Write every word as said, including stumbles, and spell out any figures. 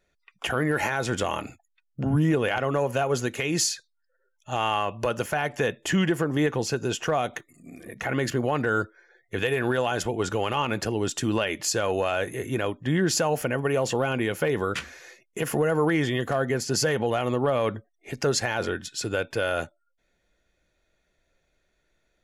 turn your hazards on. Really, I don't know if that was the case, uh, but the fact that two different vehicles hit this truck, it kind of makes me wonder if they didn't realize what was going on until it was too late. So, uh, you know, do yourself and everybody else around you a favor. If for whatever reason your car gets disabled out on the road, hit those hazards so that uh,